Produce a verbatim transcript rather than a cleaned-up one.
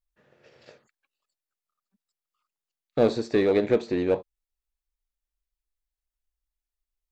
Ah, ça c'était Jürgen Klopp, c'était Liverpool.